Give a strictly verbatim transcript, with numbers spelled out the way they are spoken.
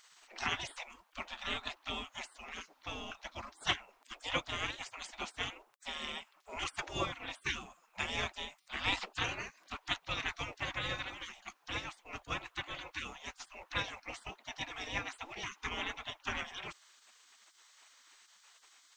gravísimo, porque creo que esto es un acto de corrupción. Aquí lo que hay es una situación que no se pudo haber realizado, debido a que la ley es clara respecto de la compra de calidad de la comida. Los predios no pueden estar violentados, y este es un predio incluso que tiene medidas de seguridad. Estamos hablando que hay carabinero